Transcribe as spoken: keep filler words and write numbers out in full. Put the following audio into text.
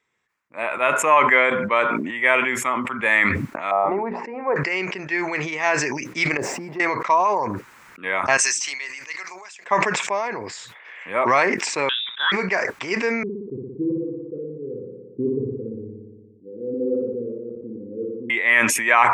That's all good, but you got to do something for Dame. Um, I mean, we've seen what Dame can do when he has at least even a C J McCollum yeah. as his teammate. They go to the Western Conference Finals, yep. right? So give him. And Siakam